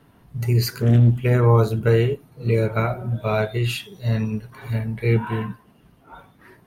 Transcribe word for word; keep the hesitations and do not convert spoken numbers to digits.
The screenplay was by Lyra Barish and Henry Bean.